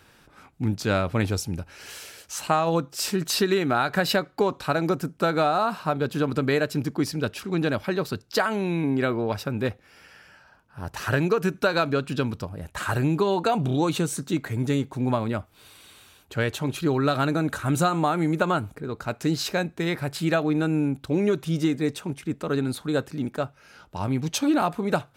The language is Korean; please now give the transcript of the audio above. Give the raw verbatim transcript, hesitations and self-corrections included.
문자 보내주셨습니다. 사오칠칠님 아카시아꽃 다른 거 듣다가 몇 주 전부터 매일 아침 듣고 있습니다. 출근 전에 활력소 짱이라고 하셨는데 아, 다른 거 듣다가 몇 주 전부터 야, 다른 거가 무엇이었을지 굉장히 궁금하군요. 저의 청취율이 올라가는 건 감사한 마음입니다만 그래도 같은 시간대에 같이 일하고 있는 동료 디제이들의 청취율이 떨어지는 소리가 들리니까 마음이 무척이나 아픕니다.